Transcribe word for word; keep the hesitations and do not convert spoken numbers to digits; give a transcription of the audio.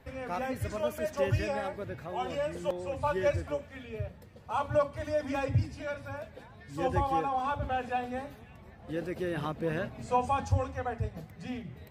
काफी जबरदस्त स्टेज है, मैं आपको दिखाऊंगा। ये लोग के लिए, आप लोग के लिए वीआईपी चेयर्स है, ये देखिए वहाँ पे बैठ जाएंगे। ये देखिए यहाँ पे है, सोफा छोड़ के बैठेंगे जी।